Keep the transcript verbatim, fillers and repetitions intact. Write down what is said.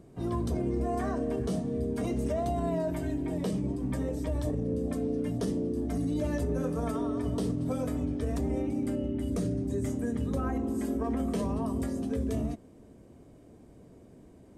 From across the bay.